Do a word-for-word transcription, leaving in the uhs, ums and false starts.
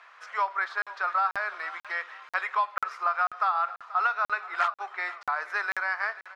Rescue operation चल रहा है। नेवी के हेलीकॉप्टर्स लगातार अलग अलग इलाकों के जायजे ले रहे हैं।